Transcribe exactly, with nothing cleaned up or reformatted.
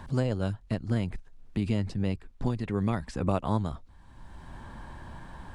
Layla, at length, began to make pointed remarks about Alma.